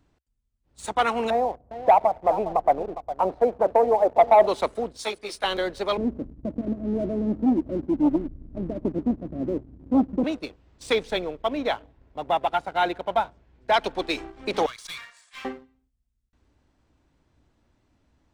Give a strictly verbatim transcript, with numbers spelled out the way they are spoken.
Sa panahon ngayon, dapat maging mapanuri. Ang safe na toyo ay pasado sa Food Safety Standards Development Committee. Safe sa inyong pamilya. Magbabakasakali ka pa ba? Dato Puti, ito ay safe.